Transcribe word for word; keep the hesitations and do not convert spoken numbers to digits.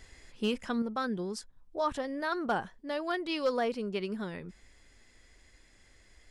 Here come the bundles. What a number! No wonder you were late in getting home.